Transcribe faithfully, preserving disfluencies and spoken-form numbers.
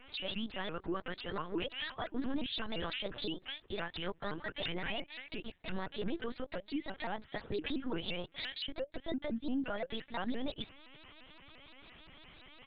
मेरी ड्राइवर हुआ पर चला हुए और उन्होंने शामिल रोशन की। इराकियों का कहना है कि इस धमाके में दो सौ पच्चीस अफराद जख्मी भी हुए हैं। शिद्दत पसंद तंजीम दौलत इस्लामिया ने इस